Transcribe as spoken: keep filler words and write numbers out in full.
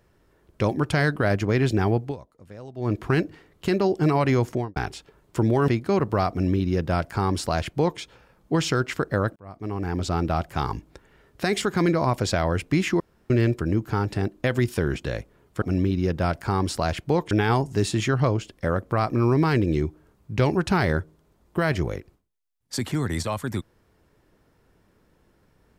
Don't Retire, Graduate is now a book, available in print, Kindle, and audio formats. For more info, go to brotmanmedia.com slash books or search for Eric Brotman on amazon dot com. Thanks for coming to Office Hours. Be sure to tune in for new content every Thursday. For brotmanmedia.com slash books. For now, this is your host, Eric Brotman, reminding you, don't retire, graduate. Securities offered through